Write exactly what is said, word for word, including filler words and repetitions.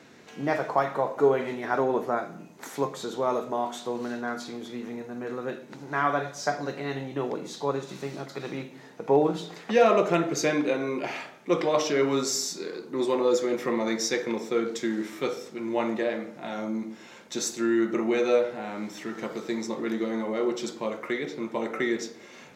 never quite got going, and you had all of that flux as well of Mark Stoneman announcing he was leaving in the middle of it. Now that it's settled again and you know what your squad is, do you think that's going to be a bonus? Yeah, look, one hundred percent. And look, last year was it was one of those went from I think second or third to fifth in one game, um, just through a bit of weather, um, through a couple of things not really going our way, which is part of cricket. And part of cricket,